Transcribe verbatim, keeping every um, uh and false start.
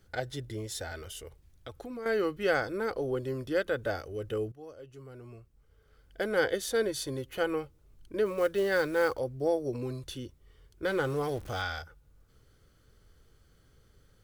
agye din saa no so. Akuma yɛ obi a na ɔwɔ nimdeɛ dada wɔ dawbɔ adwuma no mu. Ɛna ɛsane sinitwa no ne mmɔden a na ɔbɔ wɔ mu nti na nano awo paa.